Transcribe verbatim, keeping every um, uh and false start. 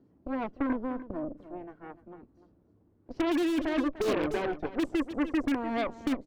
Yeah, three and a half months. Three and a half months. So I'll give you guys a clue. This is, this is my uh, sheep